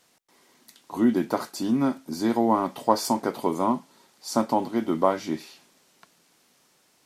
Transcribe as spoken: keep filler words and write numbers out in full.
Rue des Tartines, zéro un, trois cent quatre-vingts Saint-André-de-Bâgé